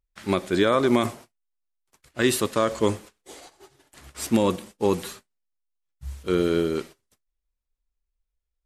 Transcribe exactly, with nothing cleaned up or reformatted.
materijalima, a isto tako smo od, od e,